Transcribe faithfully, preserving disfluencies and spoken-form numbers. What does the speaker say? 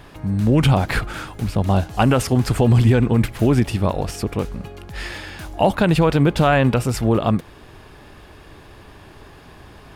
Montag, um es nochmal andersrum zu formulieren und positiver auszudrücken. Auch kann ich heute mitteilen, dass es wohl am